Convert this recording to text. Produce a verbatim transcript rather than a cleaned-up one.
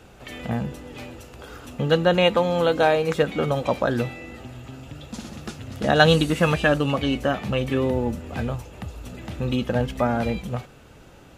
Ayan. Ang ganda na itong lagay ni Sir Lunong kapal, oh. Kaya lang hindi ko siya masyado makita. Medyo, ano, hindi transparent, no?